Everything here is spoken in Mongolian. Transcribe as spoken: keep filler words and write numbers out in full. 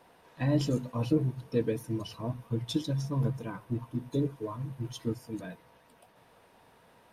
Айлууд олон хүүхэдтэй байсан болохоор хувьчилж авсан газраа хүүхдүүддээ хуваан хүнчлүүлсэн байна.